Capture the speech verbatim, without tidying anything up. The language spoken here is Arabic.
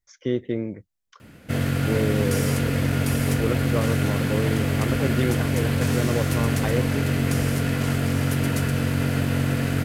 سكيتنج و ولف زهرات مرضية. عامة دي من أحلى الحاجات اللي أنا بطلعها في حياتي.